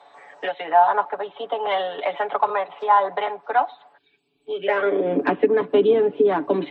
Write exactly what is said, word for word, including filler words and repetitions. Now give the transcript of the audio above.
Los ciudadanos que visiten el, el centro comercial Brent Cross irán a hacer una experiencia como si